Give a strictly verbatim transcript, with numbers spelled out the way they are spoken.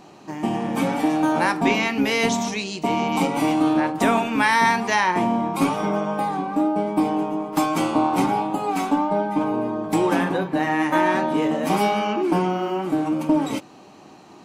And I've been mistreated, and I don't mind dying.